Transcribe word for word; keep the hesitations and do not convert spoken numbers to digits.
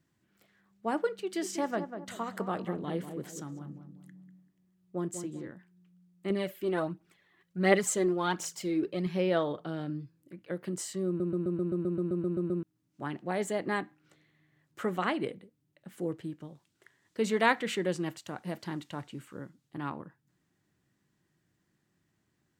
Why wouldn't you just have a talk about your life with someone once a year? And if, you know, medicine wants to inhale um, or consume, why, why is that not provided for people? Because your doctor sure doesn't have to talk, have time to talk to you for an hour.